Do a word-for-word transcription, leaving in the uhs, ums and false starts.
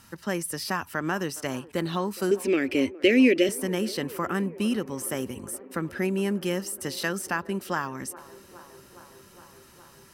place to shop for Mother's Day than Whole Foods Market. They're your destination for unbeatable savings, from premium gifts to show-stopping flowers.